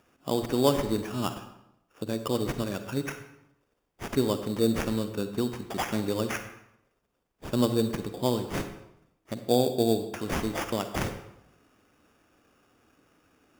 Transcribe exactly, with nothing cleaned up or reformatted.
I was delighted in heart, for that God is not our patron. Still I condemn some of the guilty to strangulation, some of them to the quarries, and all all to receive stripes.